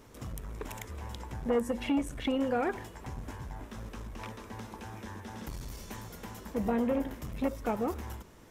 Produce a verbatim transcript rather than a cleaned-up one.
There's a free screen guard, a bundled flip cover,